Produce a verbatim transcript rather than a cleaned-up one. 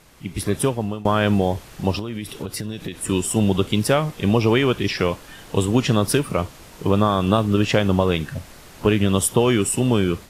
І після цього ми маємо можливість оцінити цю суму до кінця, і може виявити, що озвучена цифра, вона надзвичайно маленька. Порівняно з тою сумою,